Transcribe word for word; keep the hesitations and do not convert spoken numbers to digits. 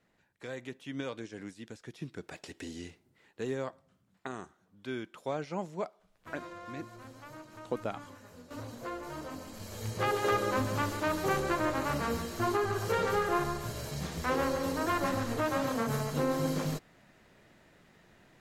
Greg, tu meurs de jalousie parce que tu ne peux pas te les payer. D'ailleurs, un, deux, trois, j'envoie... Mais... Trop tard.